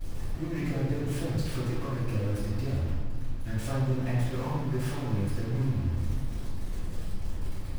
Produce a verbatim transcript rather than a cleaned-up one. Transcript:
We regard them first for the oracle of the dead, and find them after only the folly of the moon.